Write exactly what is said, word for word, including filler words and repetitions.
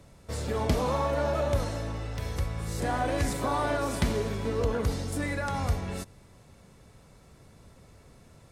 Your water satisfies us with you. Sing it out.